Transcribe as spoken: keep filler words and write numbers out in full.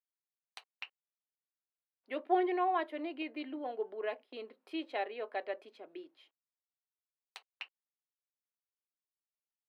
Jopuonj nowacho ni gidhi luongo bura kind tich ariyo kata tich abich.